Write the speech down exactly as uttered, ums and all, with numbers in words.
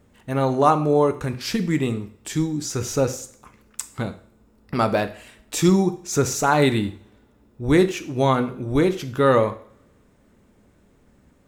and a lot more contributing to success. My bad. To society. Which one, which girl